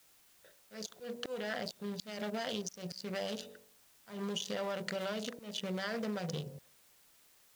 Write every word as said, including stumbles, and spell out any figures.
L'escultura es conserva i s'exhibeix al Museu Arqueològic Nacional de Madrid.